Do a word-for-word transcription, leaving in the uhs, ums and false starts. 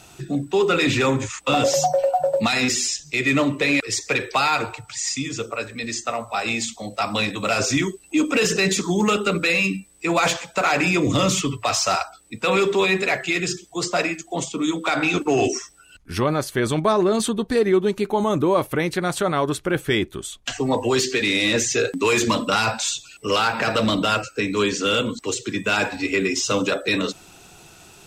com toda a legião de fãs, mas ele não tem esse preparo que precisa para administrar um país com o tamanho do Brasil. E o presidente Lula também, eu acho que traria um ranço do passado. Então eu estou entre aqueles que gostariam de construir um caminho novo. Jonas fez um balanço do período em que comandou a Frente Nacional dos Prefeitos. Foi uma boa experiência, dois mandatos. Lá, cada mandato tem dois anos, possibilidade de reeleição de apenas